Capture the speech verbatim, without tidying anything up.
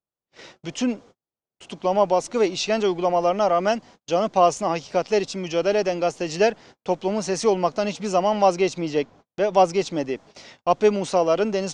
Bütün tutuklama, baskı ve işkence uygulamalarına rağmen canı pahasına hakikatler için mücadele eden gazeteciler toplumun sesi olmaktan hiçbir zaman vazgeçmeyecek ve vazgeçmedi. Happe Musaların, Deniz